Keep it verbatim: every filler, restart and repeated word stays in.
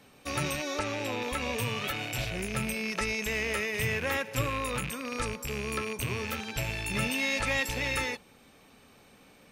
সেই দিনের এতটুকু ভুল নিয়ে গেছে